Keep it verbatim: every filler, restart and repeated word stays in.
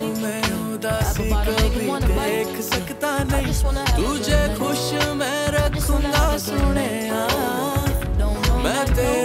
मैं उदासी कभी देख सकता नहीं, तुझे खुश मैं रखूंगा सुने। मैं